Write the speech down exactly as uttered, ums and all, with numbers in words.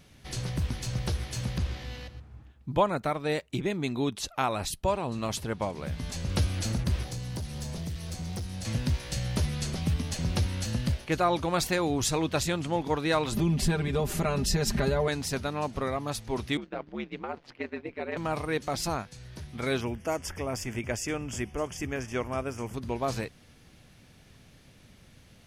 Bona tarda i benvinguts a l'Esport al nostre poble. Què tal, com esteu? Salutacions molt cordials d'un servidor, Francesc Callau, encetant el programa esportiu d'avui dimarts que dedicarem a repassar resultats, classificacions i pròximes jornades del futbol base.